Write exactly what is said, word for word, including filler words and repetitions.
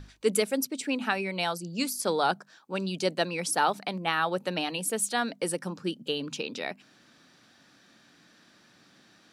The difference between how your nails used to look when you did them yourself and now with the Mani system is a complete game changer.